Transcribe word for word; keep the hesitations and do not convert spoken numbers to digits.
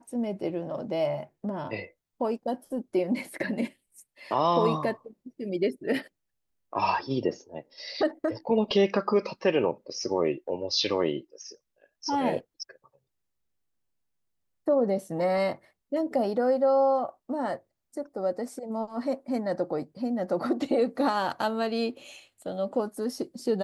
集めてるので、まあ、ええ。ポイ活っていうんですかね。ポイ活あ趣味です。あ、ああ、いいですね。え、この計画立てるのってすごい面白いですよね。それ、はい。作るまでに。そうですね。なんかいろいろ、まあ、ちょっと私もへ変なとこい、変なとこっていうか、あんまりその交通手手